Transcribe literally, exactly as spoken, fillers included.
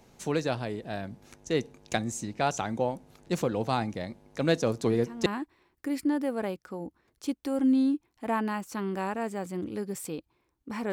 副咧就係誒即係近視加散光，一副老花眼鏡，咁咧就做嘢。बिथाङा कृष्णदेवरायखौ चित्तौड़नि राणा सांगा राजाजों लोगोसे भारत